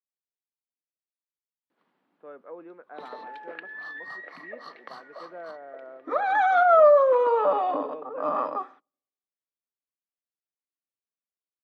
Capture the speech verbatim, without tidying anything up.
طيب اول يوم القلعه، بعد كده المتحف المصري الكبير، وبعد كده